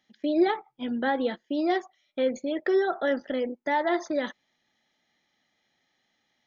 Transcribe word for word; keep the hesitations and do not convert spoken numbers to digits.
Fila en varias filas en círculo o enfrentadas las